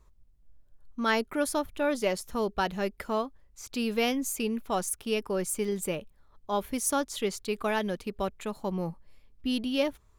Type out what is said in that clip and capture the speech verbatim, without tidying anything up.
মাইক্ৰ'ছফ্টৰ জ্যেষ্ঠ উপাধ্যক্ষ ষ্টিভেন চিনফস্কিয়ে কৈছিল যে অফিচত সৃষ্টি কৰা নথিপত্ৰসমূহ পিডিএফ